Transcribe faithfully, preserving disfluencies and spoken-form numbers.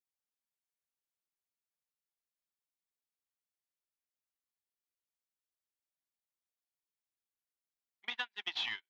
Mesdames et messieurs,